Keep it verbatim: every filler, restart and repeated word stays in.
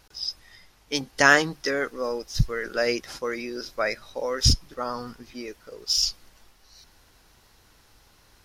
In time dirt roads were laid for use by horse-drawn vehicles.